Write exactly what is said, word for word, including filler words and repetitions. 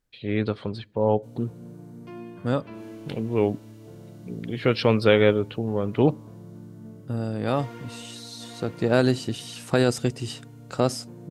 jeder von sich behaupten. Ja, Also, ich würde schon sehr gerne tun wollen. Du? äh, ja, ich sag dir ehrlich, ich feier's richtig krass.